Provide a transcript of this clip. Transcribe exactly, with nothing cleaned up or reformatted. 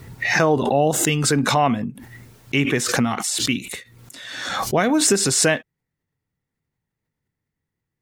held all things in common, Apis cannot speak. Why was this ascent?